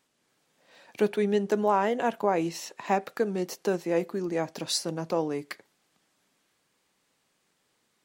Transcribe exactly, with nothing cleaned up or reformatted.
Rydw i'n mynd ymlaen â'r gwaith heb gymyd dyddiau gwyliau dros y Nadolig.